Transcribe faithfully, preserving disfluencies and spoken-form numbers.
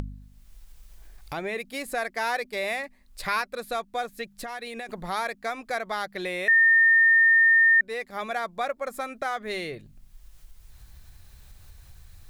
अमेरिकी सरकारकेँ छात्रसभ पर शिक्षा ऋणक भार कम करबाक लेल देखि हमरा बड़ प्रसन्नता भेल।